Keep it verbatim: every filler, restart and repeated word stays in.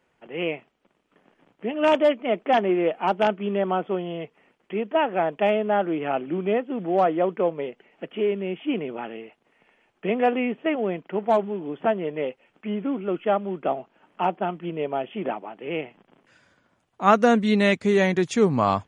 ပါတယ်ဘင်္ဂလားဒေ့ရှ်နဲ့ကပ်နေတဲ့အာသံပြည်နယ်မှာဆိုရင်ဒေသခံတိုင်းရင်းသားတွေဟာလူနည်းစုဘဝရောက်တော့မဲ့အခြေအနေရှိနေပါတယ်ဘင်္ဂလီစိတ်ဝင်ထိုးပေါက်မှုကိုစတင်တဲ့ပြည်သူလှုပ်ရှားမှုတောင်အာသံပြည်နယ်မှာရှိလာပါတယ်အာသံပြည်နယ်ခရိုင်တချို့မှာ